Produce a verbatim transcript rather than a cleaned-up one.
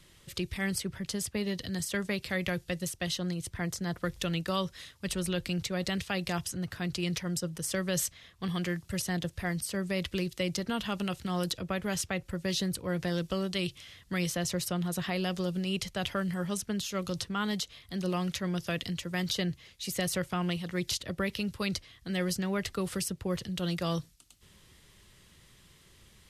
fifty parents who participated in a survey carried out by the Special Needs Parents Network Donegal, which was looking to identify gaps in the county in terms of the service. one hundred percent of parents surveyed believed they did not have enough knowledge about respite provisions or availability. Maria says her son has a high level of need that her and her husband struggled to manage in the long term without intervention. She says her family had reached a breaking point and there was nowhere to go for support in Donegal.